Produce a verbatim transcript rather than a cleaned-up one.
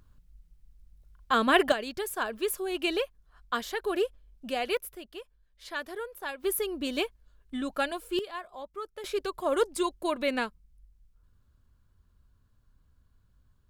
আমার গাড়িটা সার্ভিস হয়ে গেলে আশা করি গ্যারেজ থেকে সাধারণ সার্ভিসিং বিলে লুকানো ফি আর অপ্রত্যাশিত খরচ যোগ করবে না।